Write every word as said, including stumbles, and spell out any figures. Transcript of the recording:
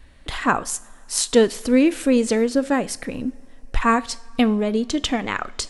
house stood three freezers of ice cream, packed and ready to turn out.